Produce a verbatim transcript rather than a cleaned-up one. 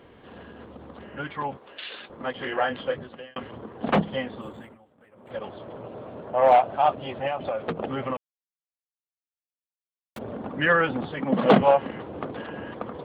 Neutral. Make sure your range sector's down. Cancel the signal. Pedals. Alright, half gears now, so moving on. Mirrors and signal turbo off.